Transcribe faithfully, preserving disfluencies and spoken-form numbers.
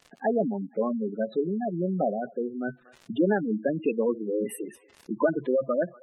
Hay a montones, gasolina bien barata, es más, llenan el tanque dos veces. ¿Y cuánto te va a pagar?